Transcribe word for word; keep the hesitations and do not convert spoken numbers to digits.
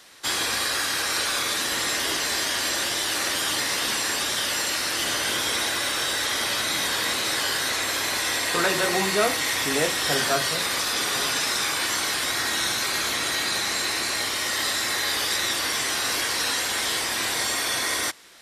थोड़ा इधर घूम जाओ, लेफ्ट हल्का सा,